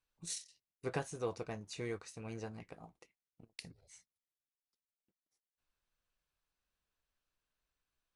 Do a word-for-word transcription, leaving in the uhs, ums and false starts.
部活動とかに注力してもいいんじゃないかなって思ってます。